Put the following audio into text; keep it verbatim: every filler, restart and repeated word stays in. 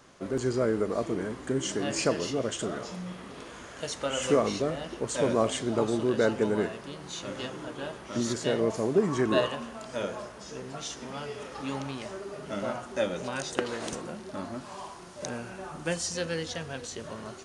ve Cezayir'den adını göç ve isyan olayını araştırıyor. Şu anda Osmanlı evet. arşivinde bulduğu belgeleri bilgisayar ortamında inceliyor. Evet. Evet. Maaş da veriyorlar. Hı hı. Ben size vereceğim hepsi bunlar.